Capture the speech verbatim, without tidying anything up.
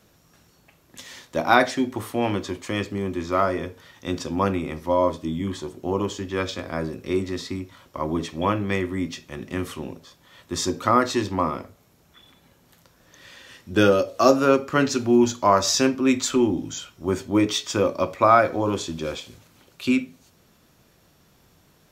The actual performance of transmuting desire into money involves the use of autosuggestion as an agency by which one may reach an influence. The subconscious mind. The other principles are simply tools with which to apply autosuggestion. Keep